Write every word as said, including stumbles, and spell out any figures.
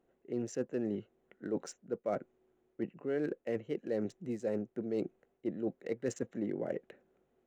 In certainly looks the part, with grille and headlamps designed to make it look aggressively wide.